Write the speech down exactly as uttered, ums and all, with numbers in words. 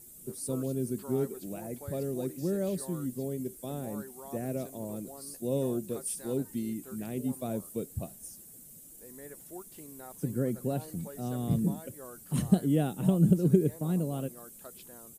if someone is a good lag putter, like where else are you going to find data on slow but slopey ninety-five foot putts? That's a great question. Um, yeah, I don't know that we would find a lot of